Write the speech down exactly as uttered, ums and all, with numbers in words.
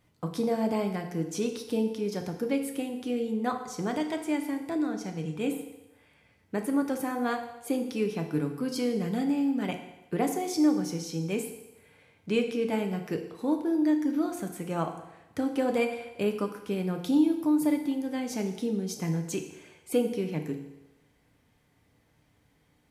沖縄大学地域研究所特別研究員の島田克也さんとのおしゃべりです。松本さんはせんきゅうひゃくろくじゅうななねん生まれ、浦添市のご出身です。琉球大学法文学部を卒業、東京で英国系の金融コンサルティング会社に勤務した後、せんきゅうひゃく